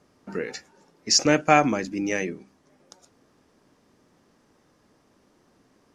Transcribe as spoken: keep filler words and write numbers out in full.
Bread. A sniper might be near you.